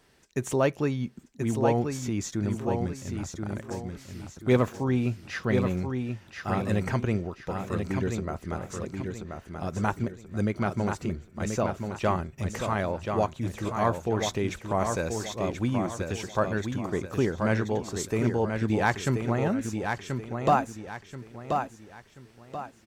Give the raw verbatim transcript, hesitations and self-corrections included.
It's likely we it's won't likely see student improvement in mathematics. We have a free training, we have a free training uh, and accompanying workshop uh, for leaders in mathematics, like leaders in mathematics. Uh, the, mathema- the Make Math Moments team, myself, John, and Kyle John, walk you through our four-stage process uh, we use with district partners to create clear, measurable, sustainable P D action plans. But, but, but.